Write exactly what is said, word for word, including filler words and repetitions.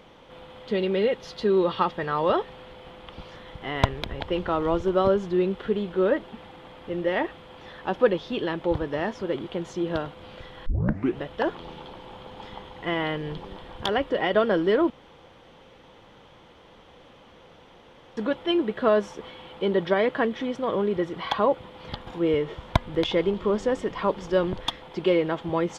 twenty minutes to half an hour. And I think our Rosabelle is doing pretty good in there. I've put a heat lamp over there so that you can see her a bit better. And I like to add on a little. It's a good thing because in the drier countries, not only does it help with the shedding process, it helps them to get enough moisture